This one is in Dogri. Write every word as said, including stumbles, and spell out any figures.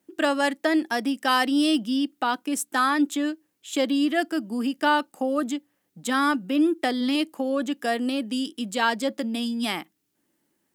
प्रवर्तन अधिकारियें गी पाकिस्तान च शरीरक गुहिका खोज जां बिन टल्लें खोज करने दी इजाजत नेईं ऐ।